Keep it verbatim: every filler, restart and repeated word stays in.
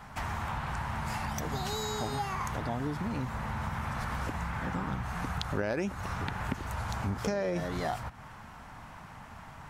Hold on. Hold on. Hold on with me. Hold on. Ready? Okay. Ready up.